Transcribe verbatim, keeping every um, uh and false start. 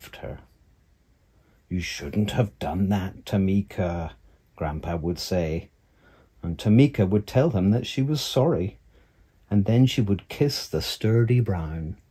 her. "You shouldn't have done that, Tamika," Grandpa would say, and Tamika would tell him that she was sorry, and then she would kiss the sturdy brown